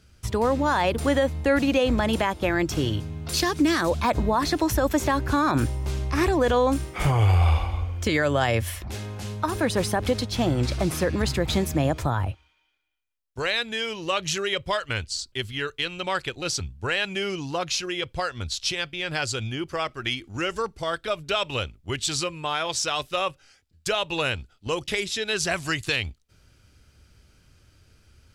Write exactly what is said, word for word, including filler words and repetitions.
store-wide with a thirty-day money-back guarantee. Shop now at washable sofas dot com. Add a little to your life. Offers are subject to change and certain restrictions may apply. Brand new luxury apartments. If you're in the market, listen. Brand new luxury apartments. Champion has a new property, River Park of Dublin, which is a mile south of Dublin. Location is everything.